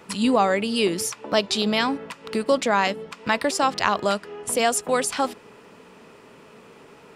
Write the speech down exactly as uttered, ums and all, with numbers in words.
you already use, like Gmail, Google Drive, Microsoft Outlook, Salesforce Health.